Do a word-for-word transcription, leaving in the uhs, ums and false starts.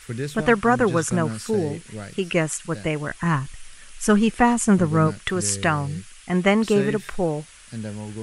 For this but one, their brother was no fool. Say, right, he guessed what they were at. So he fastened the rope to a stone and then gave it a pull. And then we'll go